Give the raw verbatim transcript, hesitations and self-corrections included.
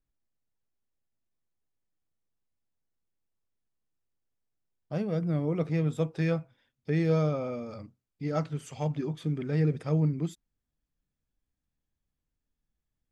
ايوه يا ابني، انا بقول لك هي بالظبط، هي هي هي اكل الصحاب دي اقسم بالله هي اللي بتهون. بص